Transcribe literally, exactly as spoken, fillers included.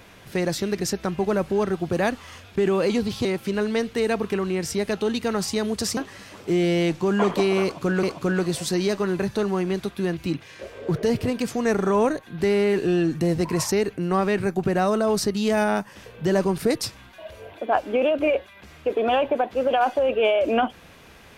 Federación de Crecer tampoco la pudo recuperar, pero ellos dije finalmente era porque la Universidad Católica no hacía mucha eh, con lo que con lo que, con lo que sucedía con el resto del movimiento estudiantil. ¿Ustedes creen que fue un error de, de, de Crecer no haber recuperado la vocería de la Confech? O sea, yo creo que, que primero hay que partir de la base de que no